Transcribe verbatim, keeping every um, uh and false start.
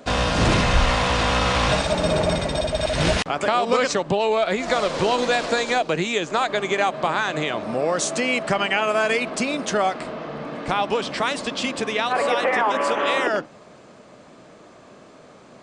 I think Kyle Busch will blow up. He's going to blow that thing up, but he is not going to get out behind him. More steam coming out of that eighteen truck. Kyle Busch tries to cheat to the outside to get some air.